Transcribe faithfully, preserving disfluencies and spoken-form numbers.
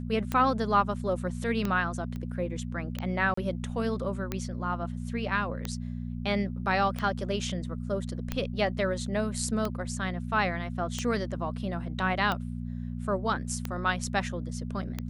We had followed the lava flow for thirty miles up to the crater's brink, and now we had toiled over recent lava for three hours, and by all calculations were close to the pit, yet there was no smoke or sign of fire, and I felt sure that the volcano had died out for once, for my special disappointment.